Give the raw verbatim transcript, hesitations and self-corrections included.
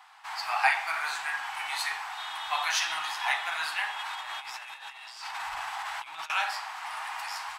So hyper resonant, when you say percussion note is hyper resonant, that means either it is pneumothorax or emphysema.